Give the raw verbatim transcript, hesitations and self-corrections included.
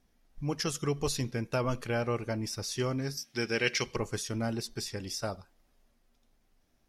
Muchos grupos intentaban crear organizaciones de derecho profesional especializada.